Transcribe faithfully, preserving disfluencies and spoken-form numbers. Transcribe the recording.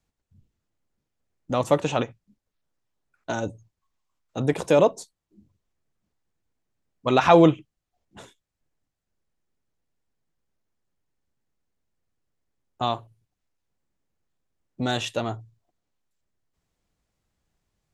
ده ما اتفرجتش عليه. أ- اديك اختيارات ولا احول؟ اه، ماشي تمام.